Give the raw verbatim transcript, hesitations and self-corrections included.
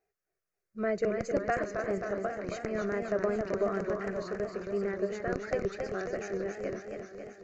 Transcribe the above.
مجالس بحث و انتقاد پیش می‌آمد و با اینکه با آنها تناسب فکری نداشتم خیلی چیزها ازشون یاد گرفتم.